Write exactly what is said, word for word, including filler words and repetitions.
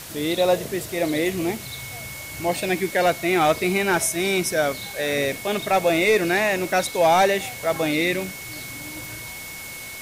Feira ela é de pesqueira mesmo, né? Mostrando aqui o que ela tem, ó. Ela tem renascença, é, pano para banheiro, né? No caso toalhas para banheiro.